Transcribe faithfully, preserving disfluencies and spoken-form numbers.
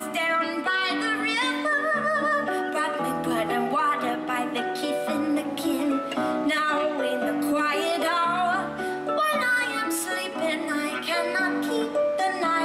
Down by the river, brought me bread and water by the kith and the kin. Now in the quiet hour, when I am sleeping, I cannot keep the night.